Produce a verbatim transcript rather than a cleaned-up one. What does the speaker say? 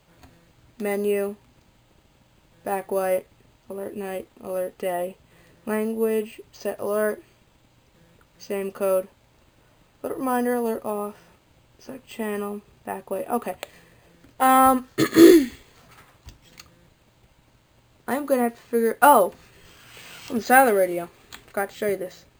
menu, backlight, alert night, alert day, language, set alert, same code, alert reminder, alert off, select channel, backlight. Okay. Um, I'm gonna have to figure. Oh, on the side of the radio, forgot to show you this.